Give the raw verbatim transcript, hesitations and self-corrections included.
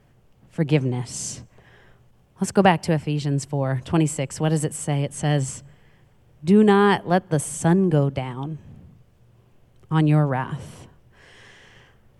Forgiveness. Let's go back to Ephesians four twenty-six. What does it say? It says, do not let the sun go down on your wrath.